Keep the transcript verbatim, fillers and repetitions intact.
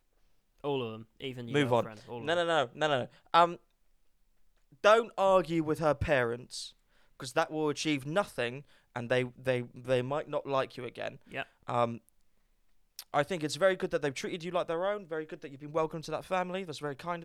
All of them, even your Move girlfriend. On. All no, no, no, no, no, no. Um, don't argue with her parents, because that will achieve nothing, and they, they, they might not like you again. Yeah. Um, I think it's very good that they've treated you like their own. Very good that you've been welcomed to that family. That's very kind.